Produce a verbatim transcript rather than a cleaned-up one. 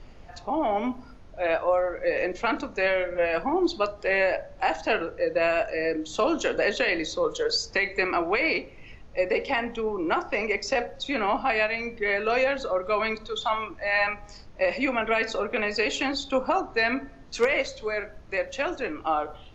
at home uh, or uh, in front of their uh, homes, but uh, after the um, soldier, the Israeli soldiers take them away, uh, they can't do nothing except, you know, hiring uh, lawyers or going to some um, uh, human rights organizations to help them trace where their children are.